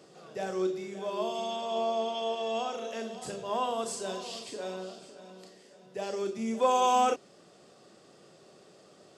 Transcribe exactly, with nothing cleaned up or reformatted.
در و دیوار التماسش کرد، در و دیوار